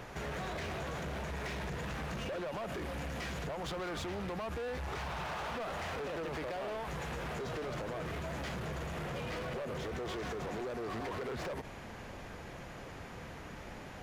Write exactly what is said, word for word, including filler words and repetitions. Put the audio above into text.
Vaya mate. Vamos a ver el segundo mate. Bueno, este no está mal. Este no está mal. Bueno, nosotros entre comillas nos decimos que no está mal.